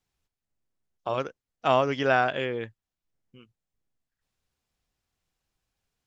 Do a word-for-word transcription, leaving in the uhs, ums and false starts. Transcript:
อ๋ออ๋อดูกีฬาเอออืม